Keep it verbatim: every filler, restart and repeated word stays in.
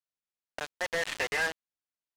那边水烟